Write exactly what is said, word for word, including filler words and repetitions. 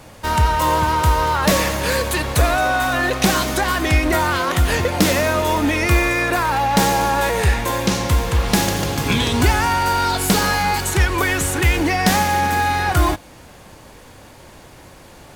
Ты только до меня не умирай. Меня за эти мысли не